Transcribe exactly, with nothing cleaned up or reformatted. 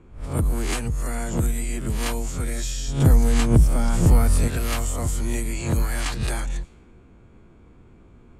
Fuck with Enterprise, really hit the road for that shit. Turn one in the five. Before I take a loss off a nigga, he gon' have to die.